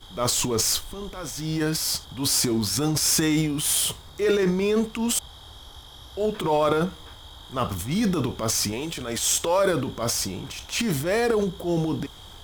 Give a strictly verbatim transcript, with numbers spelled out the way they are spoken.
das suas fantasias, dos seus anseios, elementos outrora na vida do paciente, na história do paciente, tiveram como